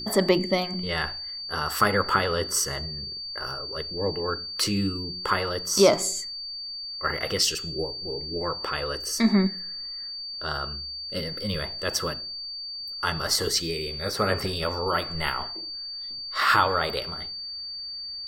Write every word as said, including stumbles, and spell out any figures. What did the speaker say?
That's a big thing. Yeah. Uh, fighter pilots and uh, like World War Two pilots. Yes. Or I guess just war, war, war pilots. Mm-hmm. Um. Anyway, that's what I'm associating. That's what I'm thinking of right now. How right am I?